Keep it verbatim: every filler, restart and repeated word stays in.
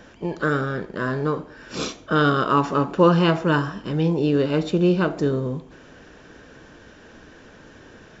uh, uh, no uh, of a poor health lah I mean it will actually help to